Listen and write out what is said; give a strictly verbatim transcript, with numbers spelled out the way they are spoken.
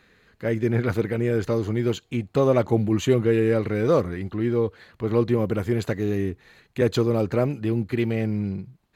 que ahí tienes la cercanía de Estados Unidos y toda la convulsión que hay ahí alrededor, incluido pues la última operación esta que, que ha hecho Donald Trump de un crimen